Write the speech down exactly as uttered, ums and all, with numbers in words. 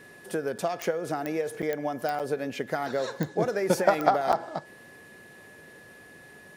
To the talk shows on E S P N one thousand in Chicago. What are they saying about